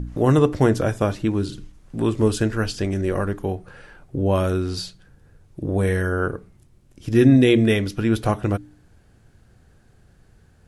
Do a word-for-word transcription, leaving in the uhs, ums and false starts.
One of the points I thought he was was most interesting in the article was where he didn't name names, but he was talking about